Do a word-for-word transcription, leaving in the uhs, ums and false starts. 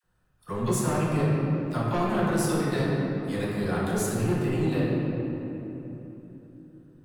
ரொம்ப சாரிங்க. தப்பான அட்ரஸ் சொல்லிட்டேன். எனக்கு அட்ரஸ் சரியா தெரியல.